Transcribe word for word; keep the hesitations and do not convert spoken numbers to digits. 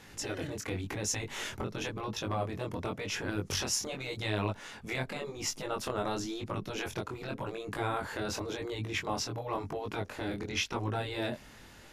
technické výkresy, protože bylo třeba, aby ten potápěč přesně věděl, v jakém místě na co narazí, protože v takovýchhle podmínkách samozřejmě, i když má sebou lampu, tak když ta voda je